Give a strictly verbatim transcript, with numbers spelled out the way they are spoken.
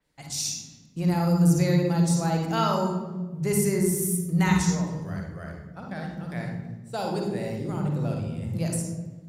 You know, it was very much like, oh, this is natural. Right, right. Okay, okay. So with that, you're on Nickelodeon. Yes.